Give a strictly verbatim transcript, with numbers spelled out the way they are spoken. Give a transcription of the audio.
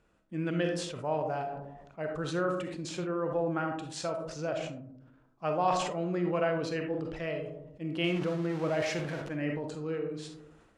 In the midst of all that, I preserved a considerable amount of self-possession. I lost only what I was able to pay, and gained only what I should have been able to lose.